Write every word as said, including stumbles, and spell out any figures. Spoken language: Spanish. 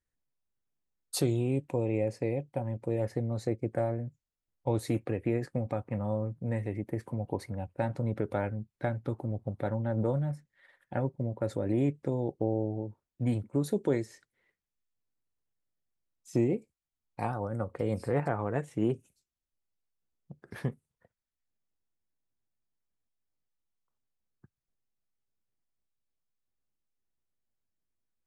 Sí, podría ser, también podría ser, no sé qué tal, o si prefieres como para que no necesites como cocinar tanto ni preparar tanto como comprar unas donas, algo como casualito o incluso pues, sí, ah, bueno, ok, entonces ahora sí,